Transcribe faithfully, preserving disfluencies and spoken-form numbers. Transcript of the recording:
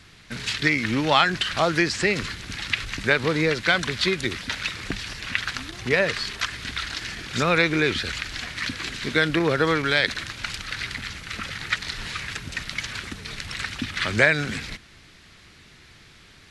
See, you want all these things. Therefore he has come to cheat you. Yes. No regulation. You can do whatever you like. And then